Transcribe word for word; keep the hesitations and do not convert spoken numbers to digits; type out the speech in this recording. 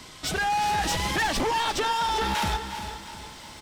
três, explode!